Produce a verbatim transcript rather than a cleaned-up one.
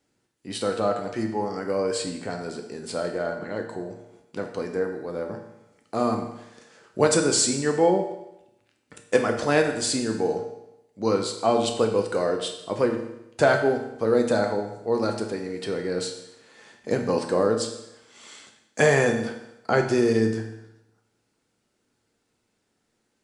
You start talking to people and like, oh, they see you kind of as an inside guy. I'm like, all right, cool. Never played there, but whatever. Um, went to the Senior Bowl, and my plan at the Senior Bowl was I'll just play both guards. I'll play tackle, play right tackle, or left if they need me to, I guess, and both guards. And I did